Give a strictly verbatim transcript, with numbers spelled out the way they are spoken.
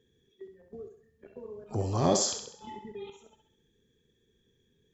у нас